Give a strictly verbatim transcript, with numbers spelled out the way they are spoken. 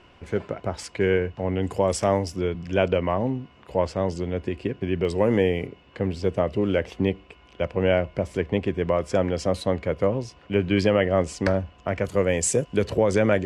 En fait, parce qu'on a une croissance de, de la demande, croissance de notre équipe et des besoins, mais comme je disais tantôt, la clinique, la première partie de la clinique était bâtie en dix-neuf cent soixante-quatorze, le deuxième agrandissement en quatre-vingt-sept, le troisième agrandissement